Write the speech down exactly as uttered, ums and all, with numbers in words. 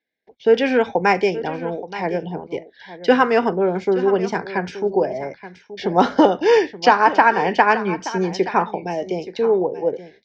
所以这是侯麦电影当中我不太认同的点，就他们有很多人说，如果你想看出轨什么渣渣男渣女，请你去看侯麦的电影。就是我我